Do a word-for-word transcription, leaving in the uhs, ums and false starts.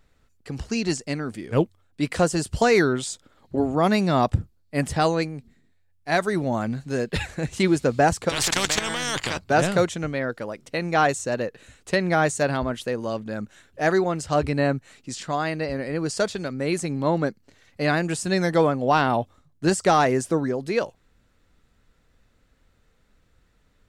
complete his interview. Nope. Because his players were running up and telling everyone that he was the best coach, best coach in America. Best yeah. coach in America. Like ten guys said it. ten guys said how much they loved him. Everyone's hugging him. He's trying to, and it was such an amazing moment. And I'm just sitting there going, wow, this guy is the real deal.